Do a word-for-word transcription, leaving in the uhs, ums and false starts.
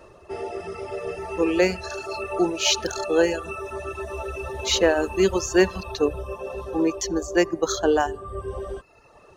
הולך ומשתחרר, שהאוויר עוזב אותו ומתמזג בחלל.